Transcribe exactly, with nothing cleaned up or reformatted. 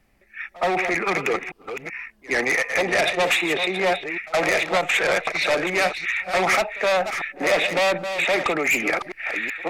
أو في الأردن، يعني لأسباب سياسية أو لأسباب اقتصادية أو حتى لأسباب سيكولوجية.